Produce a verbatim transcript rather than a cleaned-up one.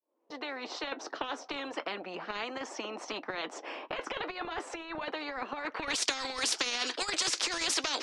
legendary ships, costumes, and behind-the-scenes secrets. It's gonna be a must-see whether you're a hardcore Star Wars fan or just curious about